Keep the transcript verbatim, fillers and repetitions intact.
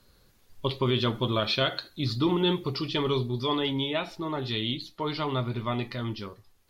odpowiedział Podlasiak i z dumnym poczuciem rozbudzonej niejasno nadziei spojrzał na wyrwany kędzior.